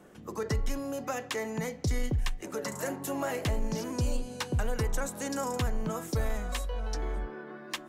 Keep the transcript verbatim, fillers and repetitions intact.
You go to give me bad energy. You go to turn to my enemy. I know they trust in no one, no friends.